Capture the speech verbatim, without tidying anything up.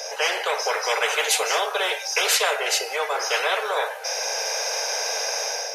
Intentos por corregir su nombre, ella decidió mantenerlo.